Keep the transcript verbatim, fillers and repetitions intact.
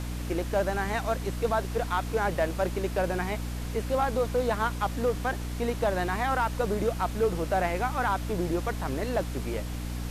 Click कर देना है और इसके बाद फिर आपको यहाँ डन पर क्लिक कर देना है। इसके बाद दोस्तों यहाँ अपलोड पर क्लिक कर देना है और आपका वीडियो अपलोड होता रहेगा और आपकी वीडियो पर थंबनेल लग चुकी है।